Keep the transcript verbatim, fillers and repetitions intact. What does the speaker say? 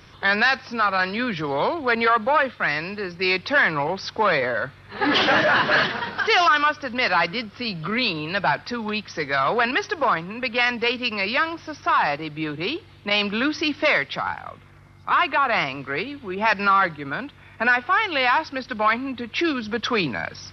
And that's not unusual when your boyfriend is the eternal square. Still, I must admit I did see green about two weeks ago when Mister Boynton began dating a young society beauty named Lucy Fairchild. I got angry, we had an argument, and I finally asked Mister Boynton to choose between us.